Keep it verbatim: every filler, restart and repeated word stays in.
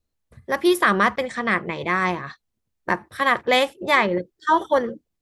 แล้วพี่สามารถเป็นขนาดไหนได้อะแบบขนาดเล็กใหญ่หรือเท่าคน